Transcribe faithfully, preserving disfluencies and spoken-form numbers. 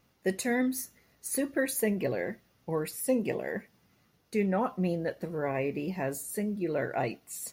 The terms "supersingular" or "singular" do not mean that the variety has singularites.